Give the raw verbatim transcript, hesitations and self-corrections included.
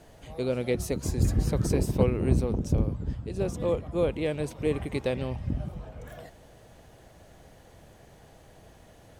you're gonna get success, successful results. So it's just go, go out there and just play the cricket, I know.